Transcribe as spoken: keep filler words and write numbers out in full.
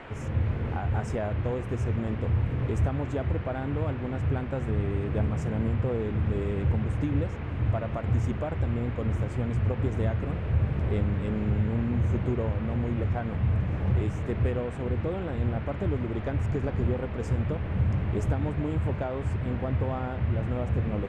hacia todo este segmento. Estamos ya preparando algunas plantas de, de almacenamiento de, de combustibles para participar también con estaciones propias de Acron en, en un futuro no muy lejano. Este, pero sobre todo en la, en la parte de los lubricantes, que es la que yo represento, estamos muy enfocados en cuanto a las nuevas tecnologías.